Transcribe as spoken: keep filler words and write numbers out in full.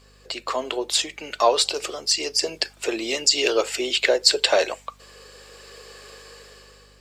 Die Chondrozyten ausdifferenziert sind, verlieren sie ihre Fähigkeit zur Teilung.